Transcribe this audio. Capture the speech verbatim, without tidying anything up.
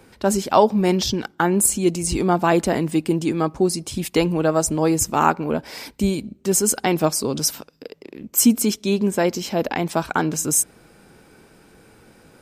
dass ich auch Menschen anziehe, die sich immer weiterentwickeln, die immer positiv denken oder was Neues wagen oder die, das ist einfach so, das zieht sich gegenseitig halt einfach an, das ist